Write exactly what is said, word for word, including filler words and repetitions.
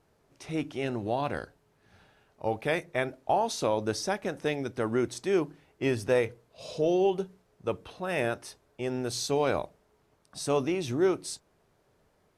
take in water. Okay, and also the second thing that the roots do is they hold the plant in the soil. So these roots